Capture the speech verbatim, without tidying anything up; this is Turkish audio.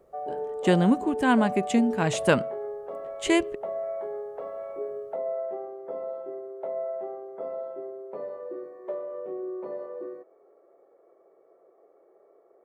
Canımı kurtarmak için kaçtım. Chap